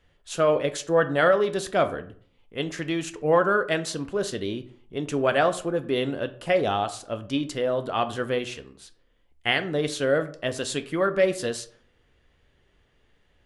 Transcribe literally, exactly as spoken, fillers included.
so extraordinarily discovered, introduced order and simplicity into what else would have been a chaos of detailed observations, and they served as a secure basis